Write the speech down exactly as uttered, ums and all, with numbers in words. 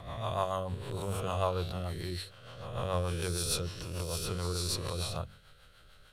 a potom nahálet na nějakých devět set dvacet nebo devět set padesát.